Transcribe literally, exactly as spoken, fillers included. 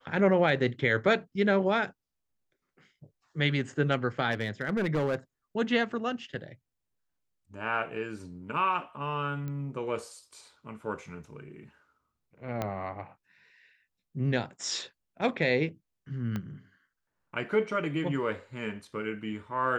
I don't know why they'd care, but you know what? Maybe it's the number five answer. I'm going to go with, what'd you have for lunch today? That is not on the list, unfortunately. Ah, uh, nuts. Okay. Hmm. I could try to give well, you a hint, but it'd be hard